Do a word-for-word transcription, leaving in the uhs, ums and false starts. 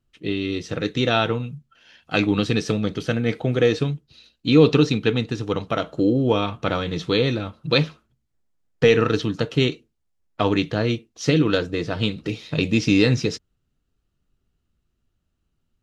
eh, se retiraron, algunos en este momento están en el Congreso y otros simplemente se fueron para Cuba, para Venezuela, bueno, pero resulta que ahorita hay células de esa gente, hay disidencias.